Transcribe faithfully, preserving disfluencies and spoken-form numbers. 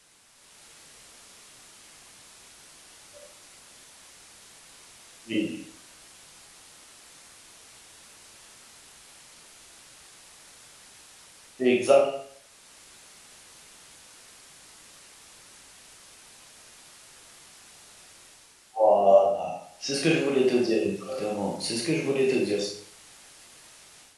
Oui. Exact. Voilà. C'est ce que je voulais te dire, exactement. C'est ce que je voulais te dire.